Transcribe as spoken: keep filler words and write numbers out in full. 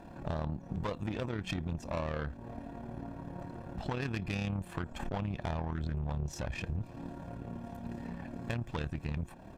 Um, but the other achievements are play the game for twenty hours in one session, and play the game